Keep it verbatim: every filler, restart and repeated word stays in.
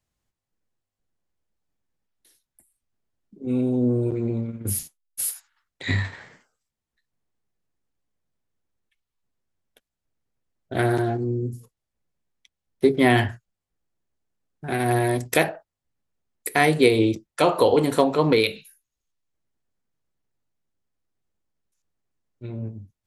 Ừm, à, tiếp nha. À, cách cái gì có cổ nhưng không có miệng? Ừm,